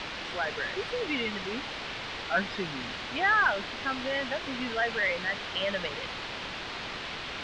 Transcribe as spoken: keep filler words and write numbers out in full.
library. You can be in the beach. I've seen you. Yeah, she comes in, that's the library, and that's animated.